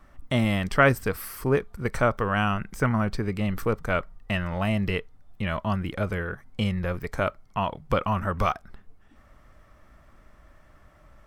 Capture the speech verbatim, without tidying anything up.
and tries to flip the cup around, similar to the game Flip Cup, and land it, you know, on the other end of the cup, but on her butt.